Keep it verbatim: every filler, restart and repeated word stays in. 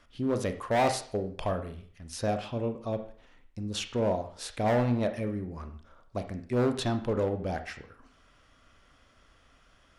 He was a cross old party and sat huddled up in the straw, scowling at everyone like an ill-tempered old bachelor.